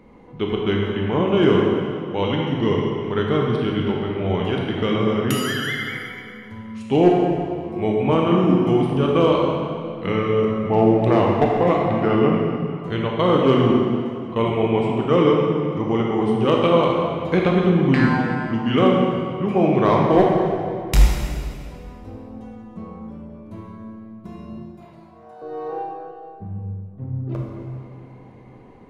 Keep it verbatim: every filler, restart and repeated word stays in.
Dapat dari mana ya? Paling juga mereka habis jadi topeng monyet di kala hari. Stop! Mau kemana lu? Bawa senjata? Eh, mau ngerampok pak di dalam? Enak aja lu. Kalau mau masuk ke dalam, gak boleh bawa senjata. Eh tapi tunggu dulu. Lu bilang lu mau ngerampok?